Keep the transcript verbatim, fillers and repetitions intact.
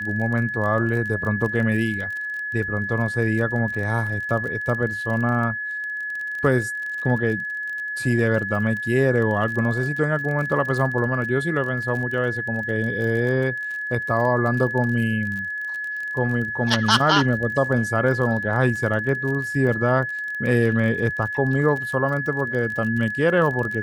algún momento hable, de pronto que me diga, de pronto no se diga como que, ah, esta, esta persona, pues, como que si de verdad me quiere o algo. No sé si tú en algún momento la persona, por lo menos yo sí lo he pensado muchas veces, como que he estado hablando con mi, con mi, con mi animal y me he puesto a pensar eso, como que, ay, ¿será que tú, si verdad, eh, me, estás conmigo solamente porque tam- me quieres o porque